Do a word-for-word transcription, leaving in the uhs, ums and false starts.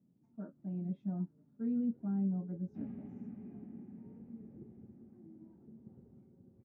Escort plane is shown freely flying over the surface.